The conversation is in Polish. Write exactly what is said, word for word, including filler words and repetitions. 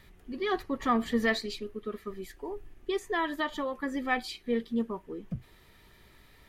Gdy odpocząwszy zeszliśmy ku torfowisku, pies nasz zaczął okazywać wielki niepokój.